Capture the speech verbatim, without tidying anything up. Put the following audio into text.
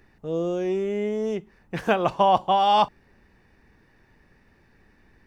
เฮ้ยอย่ารอ